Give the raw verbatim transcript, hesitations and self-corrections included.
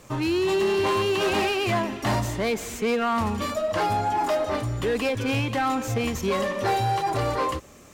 Vie, c'est si bon de gaieté dans ses yeux.